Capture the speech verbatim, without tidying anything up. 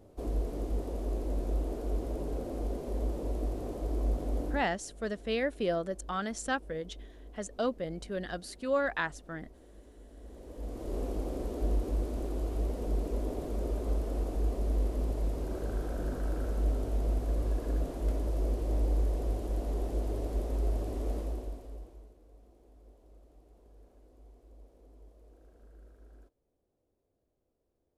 Press for the Fairfield It's Honest Suffrage has opened to an obscure aspirant.